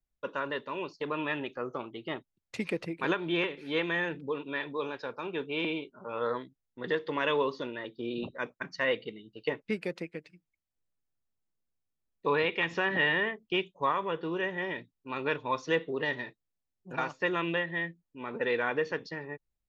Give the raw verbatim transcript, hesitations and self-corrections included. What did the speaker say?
बता देता हूँ, उसके बाद मैं निकलता हूँ, ठीक है। ठीक है ठीक है। मतलब ये ये मैं बोल मैं बोलना चाहता हूँ क्योंकि अ, मुझे तुम्हारा वो सुनना है कि अ- अच्छा है कि नहीं, ठीक है। ठीक है ठीक है ठीक। तो एक ऐसा है कि ख्वाब अधूरे हैं मगर हौसले पूरे हैं, वाह। रास्ते लंबे हैं मगर इरादे सच्चे हैं।